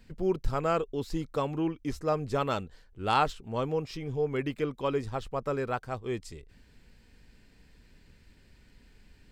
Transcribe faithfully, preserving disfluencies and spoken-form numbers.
শ্রীপুর থানার ওসি কামরুল ইসলাম জানান, লাশ ময়মনসিংহ মেডিকেল কলেজ হাসপাতালে রাখা হয়েছে